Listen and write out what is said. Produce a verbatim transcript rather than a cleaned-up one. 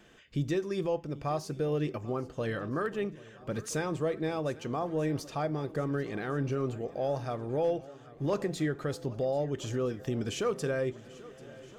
He did leave open the possibility of one player emerging, but it sounds right now like Jamal Williams, Ty Montgomery, and Aaron Jones will all have a role. Look into your crystal ball, which is really the theme of the show today.